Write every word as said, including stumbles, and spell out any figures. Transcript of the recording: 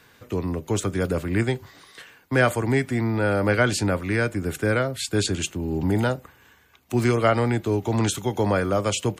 τον Κώστα Τριανταφυλλίδη, με αφορμή την μεγάλη συναυλία τη Δευτέρα στις τέσσερις του μήνα που διοργανώνει το Κομμουνιστικό Κόμμα Ελλάδας στο